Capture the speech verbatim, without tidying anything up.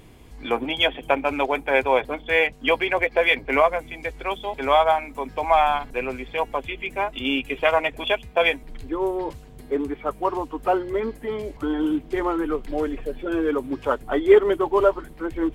los niños se están dando cuenta de todo eso. Entonces yo opino que está bien, que lo hagan sin destrozo, que lo hagan con toma de los liceos pacíficas y que se hagan escuchar, está bien. Yo en desacuerdo totalmente con el tema de las movilizaciones de los muchachos. Ayer me tocó la presencia